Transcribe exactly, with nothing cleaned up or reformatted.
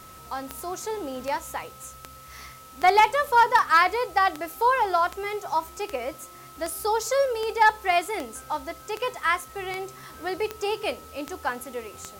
on social media sites. The letter further added that before allotment of tickets, the social media presence of the ticket aspirant will be taken into consideration.